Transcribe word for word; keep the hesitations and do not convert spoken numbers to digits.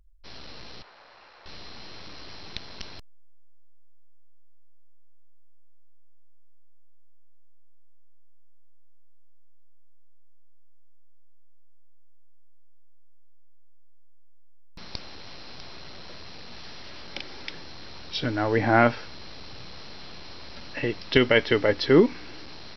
So now we have a two by two by two,